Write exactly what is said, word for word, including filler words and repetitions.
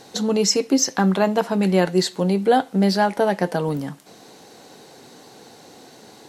Els municipis amb renda familiar disponible més alta de Catalunya.